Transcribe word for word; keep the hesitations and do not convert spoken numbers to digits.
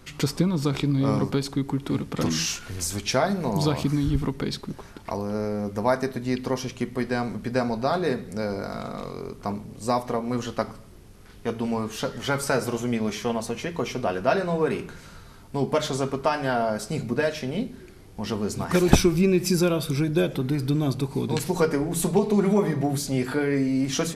Частина західноєвропейської культури, правильно? Тож, звичайно. Західноєвропейської культури. Але давайте тоді трошечки підемо, підемо далі. Там, завтра ми вже так, я думаю, вже все зрозуміло, що нас очікує, що далі. Далі Новий рік. Ну, перше запитання, сніг буде чи ні? Може, ви знаєте. Кажуть, що в Вінниці зараз вже йде, то десь до нас доходить. Ну, слухайте, у суботу у Львові був сніг, і щось